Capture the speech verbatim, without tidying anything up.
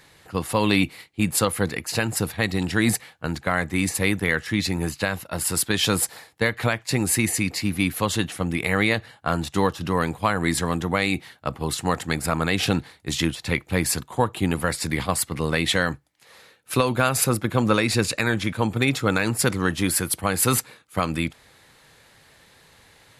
Foley, he'd suffered extensive head injuries, and Gardaí say they are treating his death as suspicious. They're collecting C C T V footage from the area and door-to-door inquiries are underway. A post-mortem examination is due to take place at Cork University Hospital later. Flowgas has become the latest energy company to announce it will reduce its prices from the